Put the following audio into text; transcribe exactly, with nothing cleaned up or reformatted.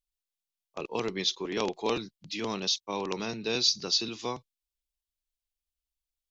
Għall-qormi skurjaw ukoll Dionis Paulo Mendes da Silva.